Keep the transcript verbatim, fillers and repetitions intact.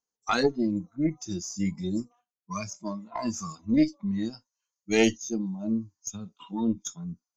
all den Gütesiegeln weiß man einfach nicht mehr, welchem man vertrauen kann.